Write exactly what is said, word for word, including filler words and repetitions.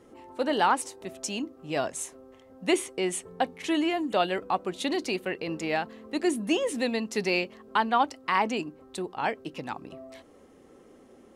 for the last fifteen years. This is a trillion dollar opportunity for India because these women today are not adding to our economy.